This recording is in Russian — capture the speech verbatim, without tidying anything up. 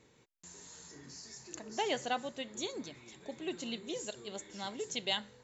когда я заработаю деньги куплю телевизор и восстановлю тебя